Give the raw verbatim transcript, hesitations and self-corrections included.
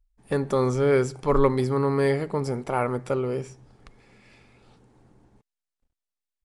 Entonces, por lo mismo no me deja concentrarme tal vez.